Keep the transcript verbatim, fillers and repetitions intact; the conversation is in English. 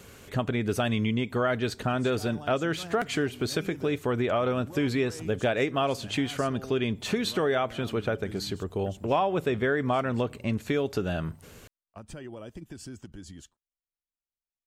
company designing unique garages, condos, and other structures specifically for the auto enthusiast. They've got eight models to choose from, including two-story options, which I think is super cool, while with a very modern look and feel to them. I'll tell you what, I think this is the busiest